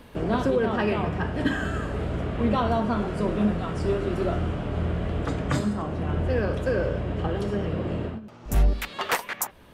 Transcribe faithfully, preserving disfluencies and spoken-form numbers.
是为了拍给你看。我一大早上的时候我就很想吃，尤其这个蜂巢虾，这个这个好像是很有名的。